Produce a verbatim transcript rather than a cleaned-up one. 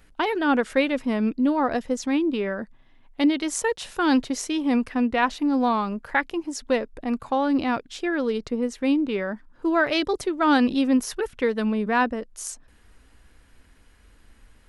I am not afraid of him, nor of his reindeer, and it is such fun to see him come dashing along, cracking his whip and calling out cheerily to his reindeer, who are able to run even swifter than we rabbits.